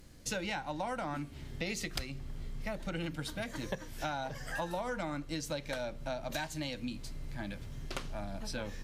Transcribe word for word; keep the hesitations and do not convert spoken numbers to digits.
So yeah, a lardon, basically, you gotta put it in perspective. Uh, a lardon is like a, a, a bâtonnet of meat, kind of. Uh, so